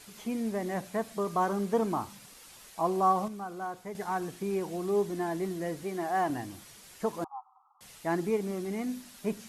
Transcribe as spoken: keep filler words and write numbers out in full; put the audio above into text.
kin ve nefret barındırma. Allahümme la tec'al fi gulubina lillezine amenu. Çok önemli. Yani bir müminin hiç